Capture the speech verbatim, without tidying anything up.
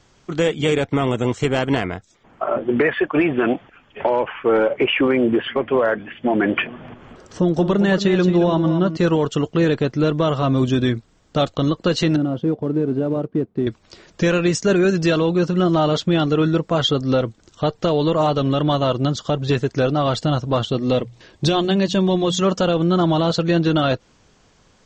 Burada ýaýratmaňyzyň sebebi näme? The basic reason of uh, issuing this fatwa at this moment. Soňky bir näçe ýylyň dowamynda terrorçylykly hereketler barha mewjudi. Tartqynlyk da çenden aşy ýokary derejä baryp ýetdi. Terroristler öz ideologiyasy bilen alaşmaýanlar öldürip başladylar. Hatda olar adamlar mazaryndan çykaryp jesetlerini agaçdan atyp başladylar. Janyň geçen bombaçylar tarapyndan amala aşyrylan jinaýat